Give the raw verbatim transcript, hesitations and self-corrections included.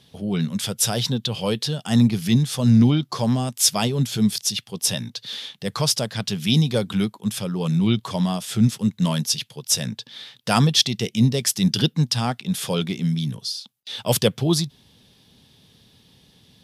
holen und verzeichnete heute einen Gewinn von null Komma zweiundfünfzig Prozent. Der Kosdaq hatte weniger Glück und verlor null Komma fünfundneunzig Prozent. Damit steht der Index den dritten Tag in Folge im Minus. Auf der positiven